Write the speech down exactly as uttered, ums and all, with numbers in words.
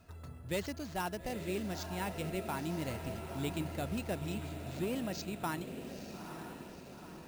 वैसे तो ज्यादातर व्हेल मछलियाँ गहरे पानी में रहती हैं, लेकिन कभी कभी व्हेल मछली पानी